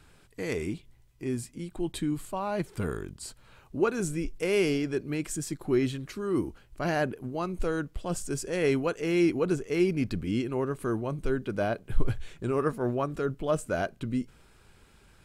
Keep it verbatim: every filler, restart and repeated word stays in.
A is equal to five thirds. What is the A that makes this equation true? If I had one third plus this A, what A, what does A need to be in order for one third to that, in order for one third plus that to be